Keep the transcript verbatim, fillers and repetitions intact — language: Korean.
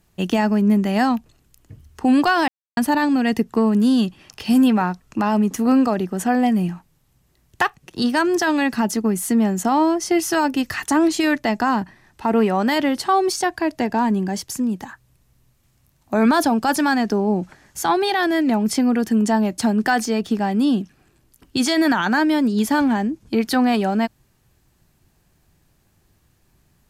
얘기하고 있는데요. 봄과 관련한 사랑 노래 듣고 오니 괜히 막 마음이 두근거리고 설레네요. 딱 이 감정을 가지고 있으면서 실수하기 가장 쉬울 때가 바로 연애를 처음 시작할 때가 아닌가 싶습니다. 얼마 전까지만 해도 썸이라는 명칭으로 등장했 전까지의 기간이 이제는 안 하면 이상한 일종의 연애